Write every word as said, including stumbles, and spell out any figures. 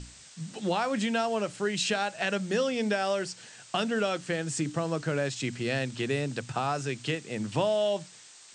Why would you not want a free shot at a million dollars? Underdog Fantasy, promo code S G P N. Get in, deposit, get involved.